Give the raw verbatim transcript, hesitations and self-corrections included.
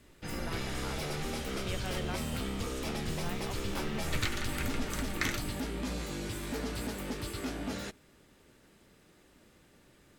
Lage habe. Mehrere Landen sein auf dem anderen.